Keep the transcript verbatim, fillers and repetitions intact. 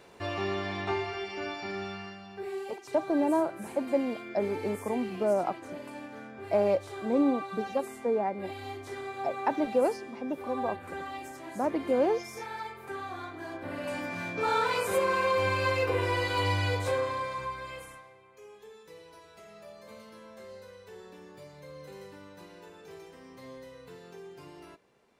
اكتشفت ان انا بحب ال ال الكرومب اكتر آه من بالظبط. يعني قبل الجواز بحب الكرومب اكتر، بعد الجواز